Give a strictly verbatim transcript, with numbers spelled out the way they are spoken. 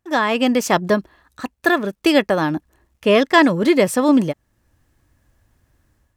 ഗായകൻറെ ശബ്ദം അത്ര വൃത്തികെട്ടതാണ്, കേൾക്കാൻ ഒരു രസവുമില്ല.